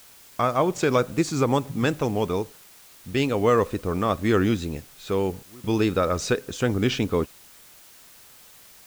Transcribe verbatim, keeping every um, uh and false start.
I, I would say like this is a mon mental model. Being aware of it or not, we are using it. So we believe that as a strength conditioning coach,